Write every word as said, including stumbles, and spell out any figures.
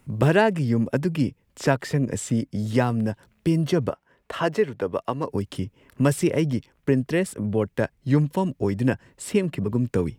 ꯚꯥꯔꯥꯒꯤ ꯌꯨꯝ ꯑꯗꯨꯒꯤ ꯆꯥꯛꯁꯪ ꯑꯁꯤ ꯌꯥꯝꯅ ꯄꯦꯟꯖꯕ ꯊꯥꯖꯔꯨꯗꯕ ꯑꯃ ꯑꯣꯏꯈꯤ; ꯃꯁꯤ ꯑꯩꯒꯤ ꯄꯤꯟꯇꯦꯔꯦꯁꯠ ꯕꯣꯔꯗꯇ ꯌꯨꯝꯐꯝ ꯑꯣꯏꯗꯨꯅ ꯁꯦꯝꯈꯤꯕꯒꯨꯝ ꯇꯧꯏ!